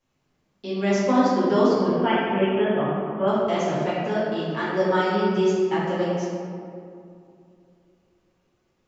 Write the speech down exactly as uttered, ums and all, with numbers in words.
In response to those who cite places of birth as a factor in undermining these athletes